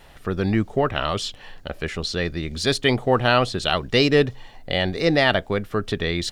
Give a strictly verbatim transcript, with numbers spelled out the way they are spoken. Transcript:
for the new courthouse. Officials say the existing courthouse is outdated and inadequate for today's